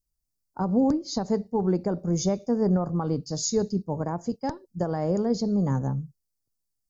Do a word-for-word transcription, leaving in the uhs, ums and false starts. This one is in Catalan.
Avui s'ha fet públic el projecte de normalització tipogràfica de la ela geminada.